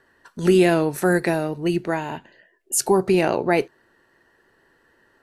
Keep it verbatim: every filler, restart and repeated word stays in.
Leo, Virgo, Libra, Scorpio, right?